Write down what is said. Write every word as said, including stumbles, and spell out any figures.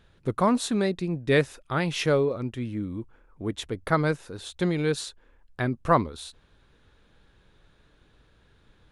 The consummating death I show unto you, which becometh a stimulus and promise.